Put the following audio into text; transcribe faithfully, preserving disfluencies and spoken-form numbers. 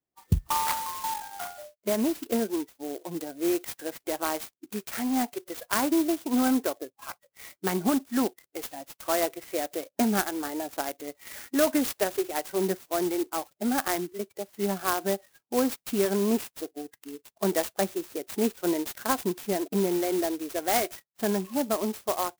Wer mich irgendwo unterwegs trifft, der weiß, die Tanja gibt es eigentlich nur im Doppelpack. Mein Hund Luke ist als treuer Gefährte immer an meiner Seite. Logisch, dass ich als Hundefreundin auch immer einen Blick dafür habe, wo es Tieren nicht so gut geht. Und da spreche ich jetzt nicht von den Straßentieren in den Ländern dieser Welt, sondern hier bei uns vor Ort